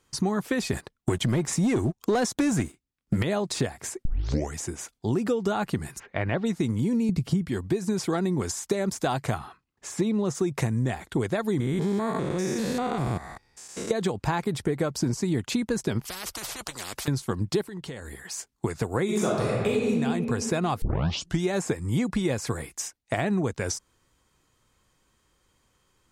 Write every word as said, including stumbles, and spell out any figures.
more efficient, which makes you less busy. Mail checks, invoices, legal documents, and everything you need to keep your business running with Stamps dot com. Seamlessly connect with every... Schedule package pickups and see your cheapest and fastest shipping options from different carriers. With rates up to eighty-nine percent off P S and U P S rates. And with this...